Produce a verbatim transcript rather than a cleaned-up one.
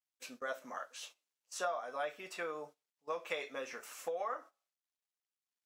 some breath marks. So I'd like you to locate measure four